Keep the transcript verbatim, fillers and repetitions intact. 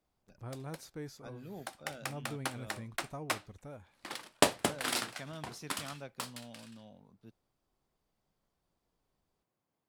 بهالهاد سبيس اللوب not doing anything بتتعود ترتاح. كمان بصير في عندك انه انه